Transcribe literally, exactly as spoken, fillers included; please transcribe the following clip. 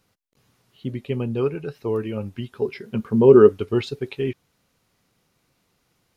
He became a noted authority on bee culture and promoter of diversification.